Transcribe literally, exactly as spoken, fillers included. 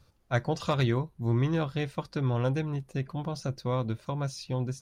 A contrario, vous minorez fortement l'indemnité compensatoire de formation destinée